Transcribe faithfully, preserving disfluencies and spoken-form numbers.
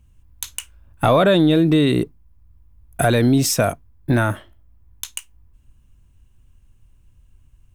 A waran nyalde alamisa na.